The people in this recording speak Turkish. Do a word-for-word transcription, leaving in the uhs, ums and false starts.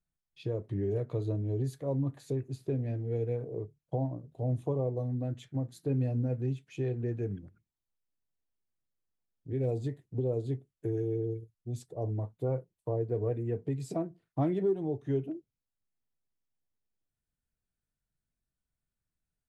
şey yapıyor ya, kazanıyor. Risk almak iste- istemeyen, böyle e, kon- konfor alanından çıkmak istemeyenler de hiçbir şey elde edemiyor. Birazcık birazcık e, risk almakta fayda var. Ya peki sen hangi bölüm okuyordun?